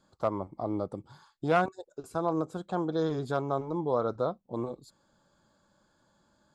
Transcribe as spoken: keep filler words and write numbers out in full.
Tamam, anladım. Yani sen anlatırken bile heyecanlandım bu arada. Onu